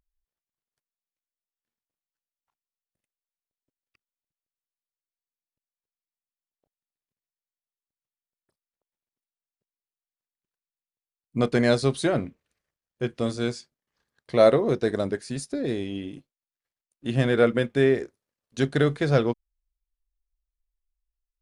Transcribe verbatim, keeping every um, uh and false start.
No tenías opción. Entonces, claro, de grande existe y, y generalmente yo creo que es algo